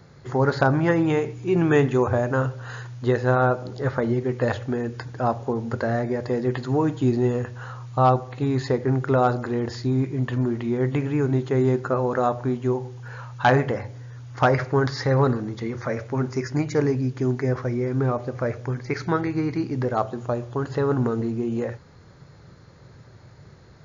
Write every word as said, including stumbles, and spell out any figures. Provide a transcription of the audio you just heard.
Four असामियाँ ही हैं, इनमें जो है ना जैसा एफ आई ए के टेस्ट में आपको बताया गया था एज वही चीज़ें हैं। आपकी second class grade C intermediate degree होनी चाहिए और आपकी जो हाइट है फाइव पॉइंट सेवन होनी चाहिए, फाइव पॉइंट सिक्स नहीं चलेगी क्योंकि एफ आई ए में आपसे फाइव पॉइंट सिक्स मांगी गई थी, इधर आपसे फाइव पॉइंट सेवन मांगी गई है।